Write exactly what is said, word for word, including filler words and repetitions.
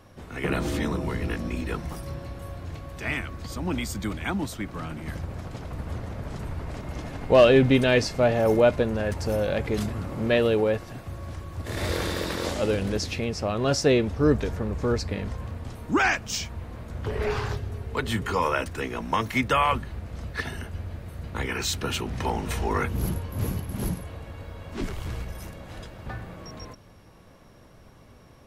I got a feeling we're gonna need them. Damn, someone needs to do an ammo sweep around here. Well, it would be nice if I had a weapon that uh, I could melee with, other than this chainsaw, unless they improved it from the first game. Wretch! What'd you call that thing, a monkey dog? I got a special bone for it.